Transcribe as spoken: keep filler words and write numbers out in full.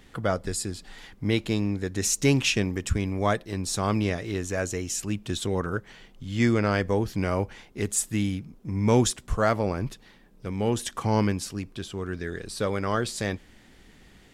about this is making the distinction between what insomnia is as a sleep disorder. You and I both know it's the most prevalent, the most common sleep disorder there is. So in our sense,